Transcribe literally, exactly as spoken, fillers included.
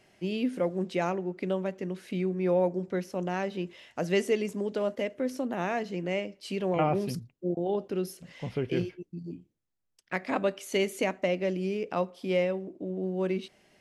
livro, algum diálogo que não vai ter no filme, ou algum personagem. Às vezes eles mudam até personagem, né? Tiram Ah, alguns sim, com outros, com certeza. e acaba que você se apega ali ao que é o, o original.